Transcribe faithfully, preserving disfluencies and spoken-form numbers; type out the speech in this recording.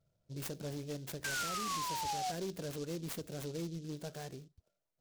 vicepresident, secretari, vicesecretari, tresorer, vicetresorer i bibliotecari.